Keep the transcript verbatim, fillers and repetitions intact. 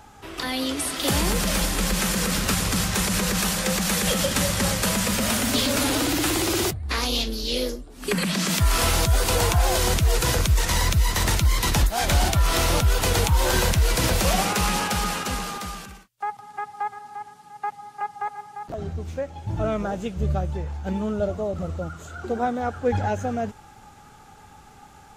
Are you scared? I am you. YouTube पे और मैं मैजिक दिखा के अननोन लड़का और मरता हूँ। तो भाई मैं आपको एक ऐसा मैजिक